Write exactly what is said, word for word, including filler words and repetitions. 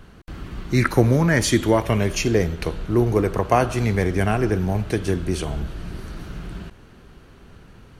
Il comune è situato nel Cilento, lungo le propaggini meridionali del monte Gelbison.